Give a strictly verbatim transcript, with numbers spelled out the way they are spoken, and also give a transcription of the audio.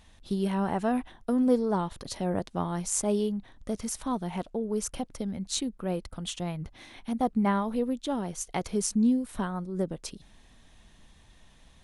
He, however, only laughed at her advice, saying that his father had always kept him in too great constraint, and that now he rejoiced at his new-found liberty.